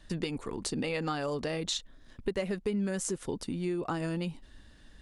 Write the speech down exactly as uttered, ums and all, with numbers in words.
have been cruel to me in my old age, but they have been merciful to you, Ione.